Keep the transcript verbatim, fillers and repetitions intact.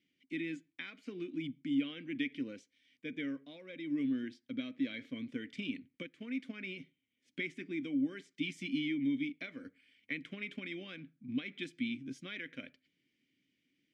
It is absolutely beyond ridiculous that there are already rumors about the iPhone thirteen. But twenty twenty is basically the worst D C E U movie ever, and twenty twenty-one might just be the Snyder Cut.